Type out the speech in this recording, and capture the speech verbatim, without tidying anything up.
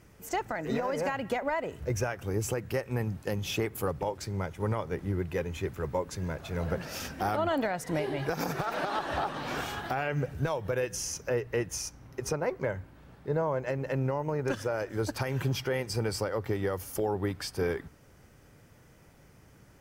It's different. You yeah, always yeah. got to get ready. Exactly. It's like getting in, in shape for a boxing match. Well, not that you would get in shape for a boxing match, you know, but... Um, Don't underestimate me. um, no, but it's, it, it's, it's a nightmare. You know, and, and, and normally there's, uh, there's time constraints, and it's like, okay, you have four weeks to